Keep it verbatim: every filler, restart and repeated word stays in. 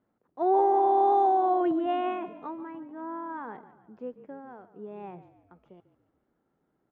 Oh, yes. Oh my God. Jacob. Yes. Okay.